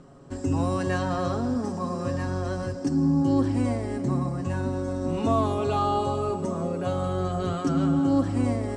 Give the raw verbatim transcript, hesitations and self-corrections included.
मौला मौला तू है मौला, मौला मौला तू है